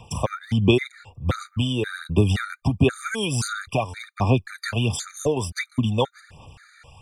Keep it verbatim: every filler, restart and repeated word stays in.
Libé, Barbie devient poupée ruse, car arrêt carrière onze coulinant.